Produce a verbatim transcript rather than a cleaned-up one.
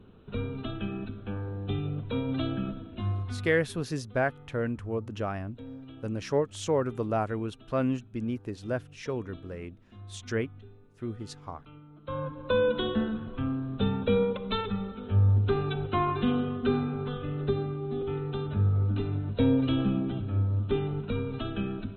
Scarce was his back turned toward the giant, than the short sword of the latter was plunged beneath his left shoulder blade, straight through his heart.